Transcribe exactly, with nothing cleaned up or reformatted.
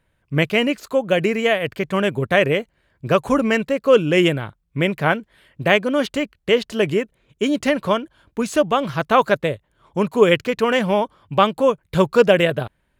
ᱢᱮᱠᱟᱱᱤᱠᱥ ᱠᱚ ᱜᱟᱹᱰᱤ ᱨᱮᱭᱟᱜ ᱮᱴᱠᱮᱴᱚᱬᱮ ᱜᱚᱴᱟᱭ ᱨᱮ ᱜᱟᱹᱠᱷᱩᱲ ᱢᱮᱱᱛᱮ ᱠᱚ ᱞᱟᱹᱭ ᱮᱱᱟ ᱢᱮᱱᱠᱷᱟᱱ ᱰᱟᱭᱟᱜᱱᱚᱥᱴᱤᱠ ᱴᱮᱥᱴ ᱞᱟᱹᱜᱤᱫ ᱤᱧ ᱴᱷᱮᱱ ᱠᱷᱚᱱ ᱯᱩᱭᱥᱟᱹ ᱵᱟᱝ ᱦᱟᱛᱟᱣ ᱠᱟᱛᱮ ᱩᱱᱠᱩ ᱮᱴᱠᱮᱴᱚᱬᱮ ᱦᱚᱸ ᱵᱟᱝ ᱠᱚ ᱴᱷᱟᱹᱣᱠᱟᱹ ᱫᱟᱲᱮᱭᱟᱫᱟ ᱾